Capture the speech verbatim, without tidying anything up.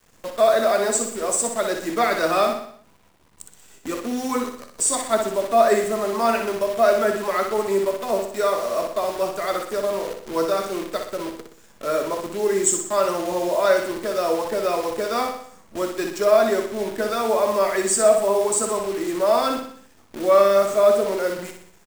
القائل أن يصل في الصفحة التي بعدها يقول صحة بقائه، فما المانع من بقاء المهدي مع كونه بقاءه اختيار أبقى الله تعالى اختيارا وداخل تحت مقدوره سبحانه وهو آية كذا وكذا وكذا، والدجال يكون كذا، وأما عيسى فهو سبب الإيمان وخاتم الأنبياء.